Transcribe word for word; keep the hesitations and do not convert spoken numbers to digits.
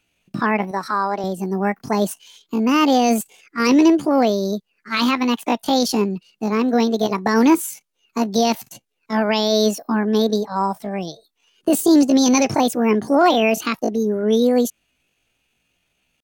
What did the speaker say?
part of the holidays in the workplace, and that is I'm an employee. I have an expectation that I'm going to get a bonus, a gift, a raise, or maybe all three. This seems to me another place where employers have to be really